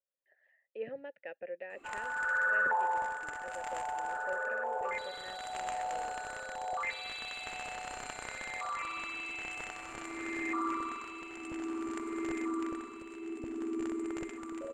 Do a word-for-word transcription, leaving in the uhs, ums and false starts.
Jeho matka prodá část svého dědictví a zaplatí mu soukromou internátní školu.